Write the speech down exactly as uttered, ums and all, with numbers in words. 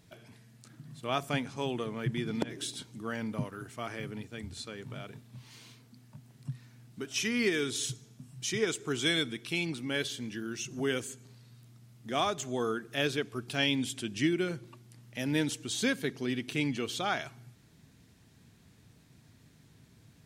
So I think Huldah may be the next granddaughter, if I have anything to say about it. But she is she has presented the king's messengers with God's word as it pertains to Judah and then specifically to King Josiah.